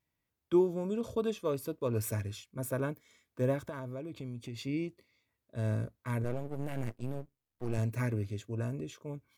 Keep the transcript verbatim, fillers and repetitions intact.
دومی رو خودش وایستاد بالا سرش. مثلا درخت اولو که میکشید اردلان گفت نه نه اینو بلندتر بکش، بلندش کن.